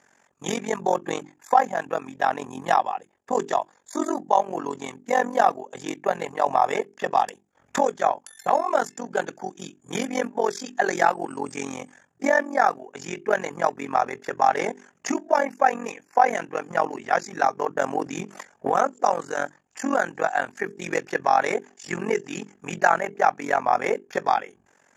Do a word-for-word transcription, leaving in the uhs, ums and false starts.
မြေပြင်ပေါ်တွင်five hundredမီတာနှင့်ညီမျှပါတယ်ထို့ကြောင့်စုစုပေါင်းကိုလိုချင်ပြန်မျှကိုအရေးတွက်နှင့်မြောက်မှာပဲဖြစ်ပါတယ်ထို့ကြောင့်လောင်းမတ်စတူကန်တစ်ခုဤမြေပြင်ပေါ်ရှိအလျားကိုလိုချင်ရင်ပြန်မျှကိုအရေးတွက်နှင့်မြောက်ပေးမှာပဲဖြစ်ပါတယ်two point fiveနှင့်five hundredမြောက်လို့ရရှိလာသောတန်ဖိုးသည်one thousand two hundred fiftyပဲဖြစ်ပါတယ် unit သည်မီတာနဲ့ပြပေးရမှာပဲဖြစ်ပါတယ်